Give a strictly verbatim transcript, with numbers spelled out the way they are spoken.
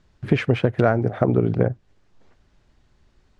مفيش مشاكل عندي الحمد لله.